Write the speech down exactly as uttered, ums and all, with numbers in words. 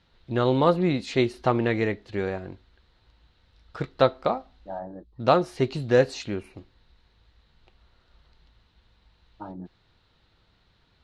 İnanılmaz bir şey stamina gerektiriyor yani. kırk dakikadan yani sekiz ders işliyorsun. Aynen.